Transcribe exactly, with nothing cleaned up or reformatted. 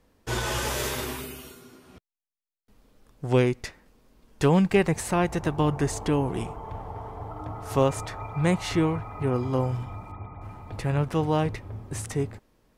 Wait, don't get excited about this story. First, make sure you're alone. Turn off the light, stick,